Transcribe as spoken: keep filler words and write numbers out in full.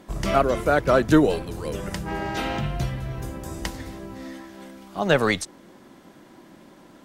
Matter of fact, I do own the road. I'll never eat